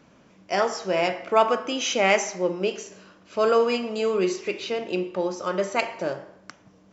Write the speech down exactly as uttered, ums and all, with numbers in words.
Elsewhere, property shares were mixed following new restriction imposed on the sector.